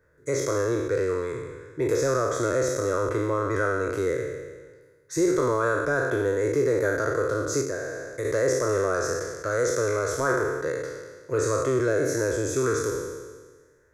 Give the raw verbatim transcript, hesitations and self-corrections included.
Espanjan imperiumiin, minkä seurauksena espanja onkin maan virallinen kieli. Siirtomaajan päättyminen ei tietenkään tarkoittanut sitä, että espanjalaiset tai espanjalaisvaikutteet olisivat tyhjillä itsenäisyysjulistuksia.